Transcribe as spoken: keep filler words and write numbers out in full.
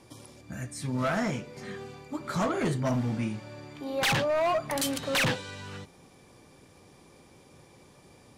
That's right. What color is Bumblebee? Yellow and blue.